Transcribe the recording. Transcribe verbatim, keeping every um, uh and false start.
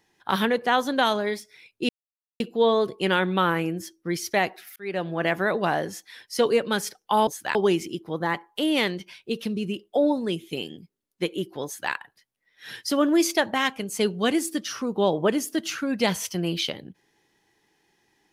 one hundred thousand dollars equaled in our minds respect, freedom, whatever it was. So it must always equal that. And it can be the only thing that equals that. So when we step back and say, what is the true goal? What is the true destination?